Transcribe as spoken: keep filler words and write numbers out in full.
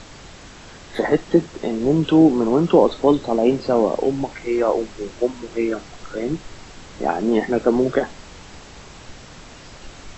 في حتة ان انتوا من وانتوا اطفال طالعين سوا، امك هي امه وامه هي امك، فاهم؟ يعني احنا كان ممكن